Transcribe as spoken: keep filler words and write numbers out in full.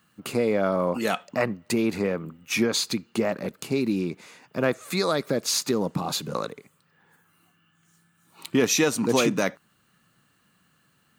K O yeah. and date him just to get at Katie. And I feel like that's still a possibility. Yeah, she hasn't that played she, that.